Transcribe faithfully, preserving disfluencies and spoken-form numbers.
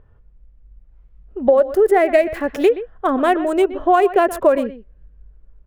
বদ্ধ জায়গায় থাকলে আমার মনে ভয় কাজ করে।